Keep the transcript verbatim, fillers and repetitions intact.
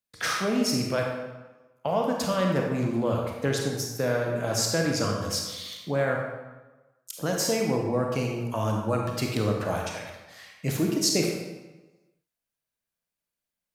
crazy, but all the time that we look, there's been uh, studies on this, where let's say we're working on one particular project. If we could stay